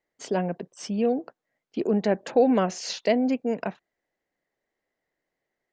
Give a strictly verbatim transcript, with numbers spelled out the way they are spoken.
lebenslange Beziehung, die unter Thomas' ständigen